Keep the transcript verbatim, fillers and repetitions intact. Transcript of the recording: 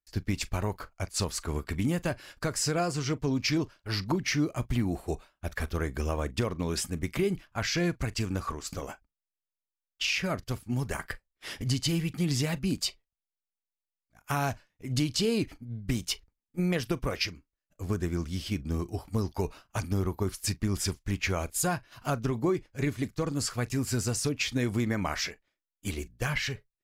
ступить порог отцовского кабинета, как сразу же получил жгучую оплеуху, от которой голова дернулась на бекрень, а шея противно хрустнула. «Чертов мудак! Детей ведь нельзя бить!» «А детей бить, между прочим!» Выдавил ехидную ухмылку, одной рукой вцепился в плечо отца, а другой рефлекторно схватился за сочное вымя Маши. Или Даши,